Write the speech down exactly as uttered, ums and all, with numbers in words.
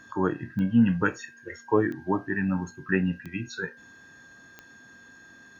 и княгини Бетси Тверской в опере на выступлении певицы